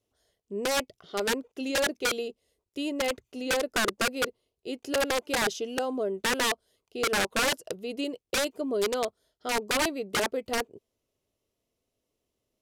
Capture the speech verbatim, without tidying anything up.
net हांवेन clear केली ती नॅट क्लियर करतकीर इतलो लकी आशिल्लो म्हणटलो की रोखडोच विदीन एक म्हयनो हांव गोंय विद्यापिठांत